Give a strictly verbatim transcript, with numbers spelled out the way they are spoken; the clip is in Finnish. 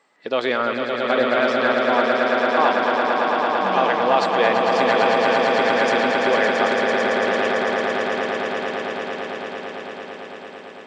Ja tosiaan väliperässä näytetään auringon laskuja ja sitten sinä lähdetään käsitellä suorilta.